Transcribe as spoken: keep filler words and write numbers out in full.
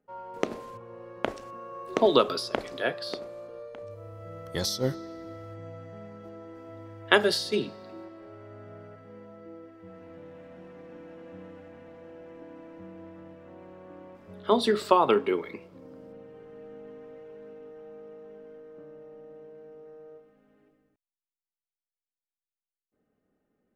Hold up a second, Dex. Yes, sir? Have a seat. How's your father doing?